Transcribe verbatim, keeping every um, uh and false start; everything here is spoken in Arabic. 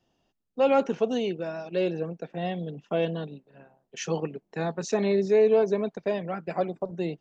لا الوقت الفاضي يبقى قليل زي ما انت فاهم، من فاينل آه، لشغل بتاع، بس يعني زي زي ما انت فاهم الواحد بيحاول يفضي